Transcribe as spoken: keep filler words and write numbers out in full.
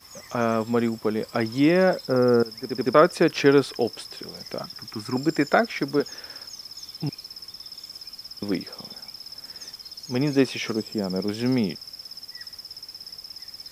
в Маріуполі, а є депортація через обстріли. Так? Тобто зробити так, щоб виїхали. Мені здається, що росіяни розуміють,